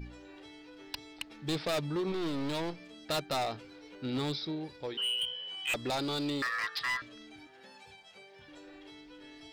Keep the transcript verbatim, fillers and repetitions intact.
Bifa blumi nyo tata nosu oy. Ablano ni